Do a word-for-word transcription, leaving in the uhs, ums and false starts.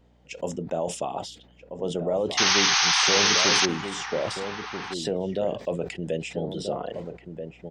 of the Belfast was a relatively conservatively stressed cylinder of a conventional design.